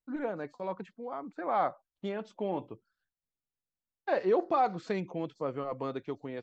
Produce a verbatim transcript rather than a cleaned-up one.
grana, aí coloca tipo, ah, sei lá, quinhentos conto. É, eu pago cem conto pra ver uma banda que eu conheço